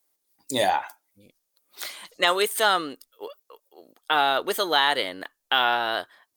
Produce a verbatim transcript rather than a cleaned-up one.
Yeah. Now with, um, w w uh, with Aladdin, uh